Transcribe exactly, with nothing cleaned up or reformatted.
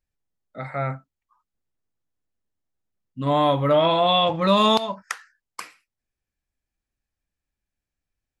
Ajá. No, bro, bro.